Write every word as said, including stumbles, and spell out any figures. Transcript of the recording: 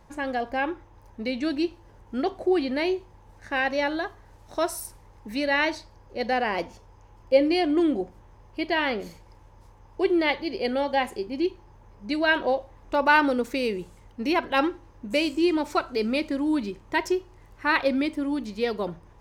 sangal kam nde jogi nokkuji nayi xaar yalla xos virage e daraji e nder nungu hitaange ujunnaje ɗiɗi e nogas e ɗiɗi diwan o toɓama no feewi ndiyam ɗam beydima fodde métre uji tati ha e métre uji jeegom